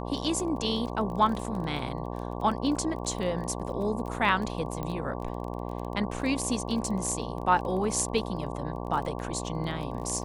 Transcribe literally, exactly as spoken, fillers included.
He is indeed a wonderful man, on intimate terms with all the crowned heads of Europe, and proves his intimacy by always speaking of them by their Christian names.